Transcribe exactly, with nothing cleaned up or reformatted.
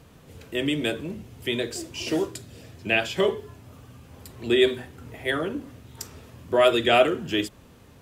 Emmy Minton, Phoenix Short, Nash Hope, Liam Heron, Briley Goddard, Jason